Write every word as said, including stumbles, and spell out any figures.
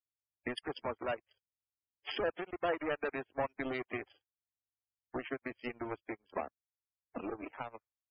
these Christmas lights. Certainly by the end of this month, the latest, we should be seeing those things, man. We have